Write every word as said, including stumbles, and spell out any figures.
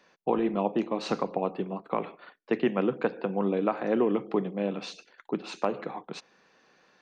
Olime abikaasaga paadimatkal, tegime lõket ja mul ei lähe elu lõpuni meelest, kuidas päike hakkas